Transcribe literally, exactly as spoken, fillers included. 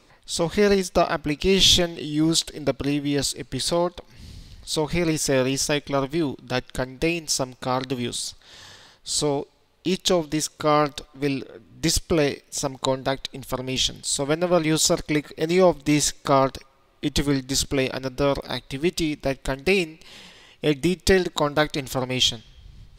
So here is the application used in the previous episode. So here is a recycler view that contains some card views. So each of these cards will display some contact information. So whenever user click any of these cards, it will display another activity that contain a detailed contact information.